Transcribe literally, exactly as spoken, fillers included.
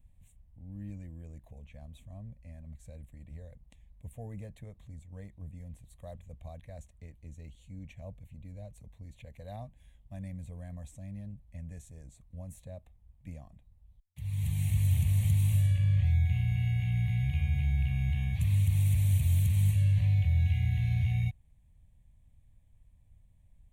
really, really cool gems from, and I'm excited for you to hear it. Before we get to it, please rate, review, and subscribe to the podcast. It is a huge help if you do that, so please check it out. My name is Aram Arslanian, and this is One Step Beyond.